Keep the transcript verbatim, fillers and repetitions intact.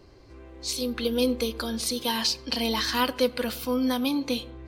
simplemente consigas relajarte profundamente